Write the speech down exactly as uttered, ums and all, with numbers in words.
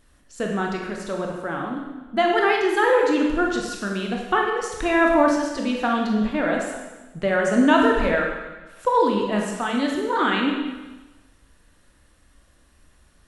said Monte Cristo with a frown, "that when I desired you to purchase for me the finest pair of horses to be found in Paris, there is another pair, fully as fine as mine,